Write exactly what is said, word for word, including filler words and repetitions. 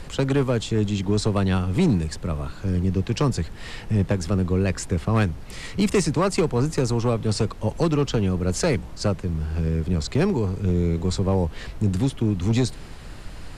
przegrywać dziś głosowania w innych sprawach nie dotyczących tzw. Lex T V N. I w tej sytuacji opozycja złożyła wniosek o odroczenie obrad Sejmu. Za tym wnioskiem głosowało dwieście dwadzieścia